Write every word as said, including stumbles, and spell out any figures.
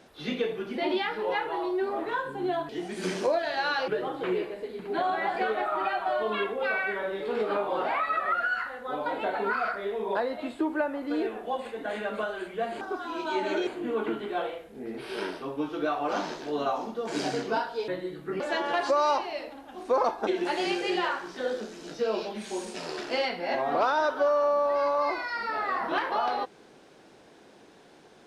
Tu sais quel petit Célia, regarde Minou. Regarde Célia. Oh là là. Non, allez, tu souffles Amélie. Le gros, c'est que t'arrives en bas dans le village et une voiture t'est garée. Donc on se gare là, on dans la route, on fait des papiers. Fort, fort. Allez, aidez là. Eh ben. Bravo. Bravo.